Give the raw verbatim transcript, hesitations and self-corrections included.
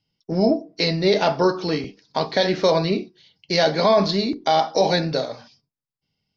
Wu est né à Berkeley, en Californie et a grandi à Orinda.